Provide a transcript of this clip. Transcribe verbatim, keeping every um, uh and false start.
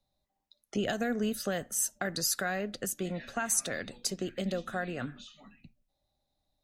The other leaflets are described as being plastered to the endocardium.